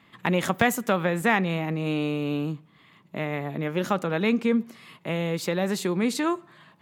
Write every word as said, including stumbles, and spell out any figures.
אני אחפש אותו וזה, אני, אני, אני אביא לך אותו ללינקים של איזשהו מישהו,